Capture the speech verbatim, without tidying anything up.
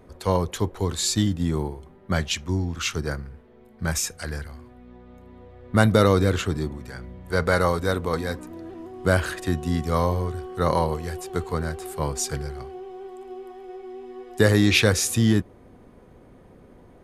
تا تو پرسیدی و مجبور شدم مسئله را. من برادر شده بودم و برادر باید وقت دیدار رعایت بکند فاصله را. دهه شصتی